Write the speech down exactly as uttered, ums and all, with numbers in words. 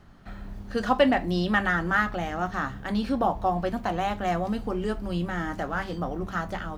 คือเขาเป็นแบบนี้มานานมากแล้วอะค่ะอันนี้คือบอกกองไปตั้งแต่แรกแล้วว่าไม่ควรเลือกนุ้ยมาแต่ว่าเห็นบอกว่าลูกค้าจะเอา